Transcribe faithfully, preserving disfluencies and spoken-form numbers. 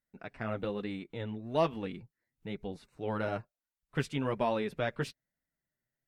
accountability in lovely Naples, Florida. Christine Robali is back. Christine,